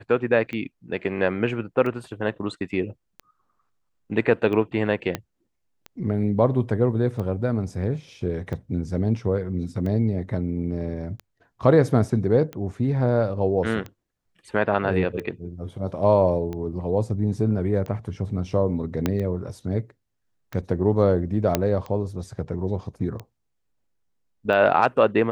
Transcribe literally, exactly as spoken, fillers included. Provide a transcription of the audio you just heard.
احتياطي ده اكيد، لكن مش بتضطر تصرف هناك فلوس كتيره. دي كانت تجربتي هناك يعني. من برضو التجارب دي في الغردقه ما انساهاش، آه، كانت من زمان شويه، من زمان يعني. كان آه، قريه اسمها سندباد وفيها امم. غواصه. سمعت عنها دي آه، قبل كده. لو سمعت، اه والغواصه دي نزلنا بيها تحت، شفنا الشعاب المرجانيه والاسماك. كانت تجربه جديده عليا خالص، بس كانت تجربه خطيره. ده قعدتوا قد ايه